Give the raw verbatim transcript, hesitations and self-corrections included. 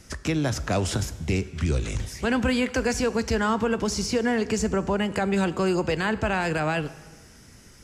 que en las causas de violencia. Bueno, un proyecto que ha sido cuestionado por la oposición en el que se proponen cambios al Código Penal para agravar